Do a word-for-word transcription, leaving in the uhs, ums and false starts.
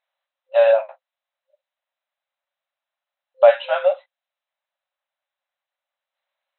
Ja, ja. Bei Travis?